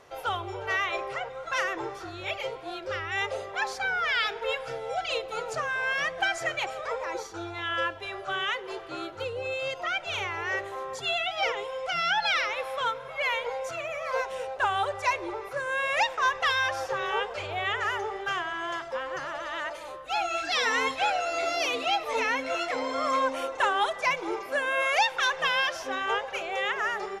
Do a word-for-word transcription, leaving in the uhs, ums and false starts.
送来看板骗人的慢，那山边湖里的站大小年，那下边湾里的李大娘，见人高来逢人家，都叫你最好打上梁啊！咿呀咿咿呀咿哟，都叫你最好打上梁。